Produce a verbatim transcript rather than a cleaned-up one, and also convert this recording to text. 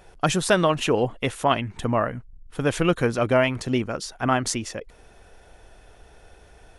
I shall send on shore, if fine, tomorrow, for the feluccas are going to leave us, and I am seasick.